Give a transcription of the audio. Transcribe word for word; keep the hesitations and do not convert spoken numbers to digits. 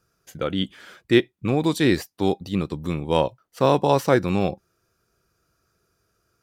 下り。で、Node.js と Deno と文はサーバーサイドの